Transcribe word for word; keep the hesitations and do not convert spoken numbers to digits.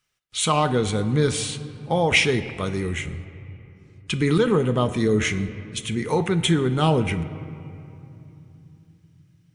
sagas and myths, all shaped by the ocean. To be literate about the ocean is to be open to and knowledgeable